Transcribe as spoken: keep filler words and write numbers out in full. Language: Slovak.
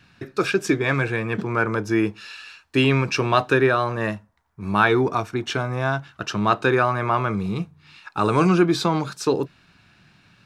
To všetci vieme, že je nepomer medzi tým, čo materiálne majú Afričania a čo materiálne máme my. Ale možno, že by som chcel